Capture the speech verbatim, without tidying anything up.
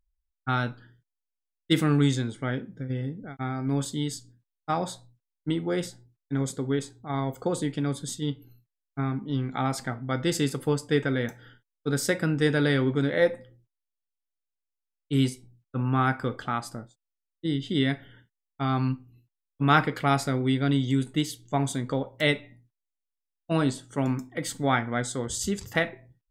uh, different regions, right? The uh, northeast, south, midwest, and also the west. Uh, of course, you can also see um, in Alaska, but this is the first data layer. So the second data layer we're going to add is the marker clusters. See here, um, marker cluster, we're going to use this function called add points from X Y, right? So shift tab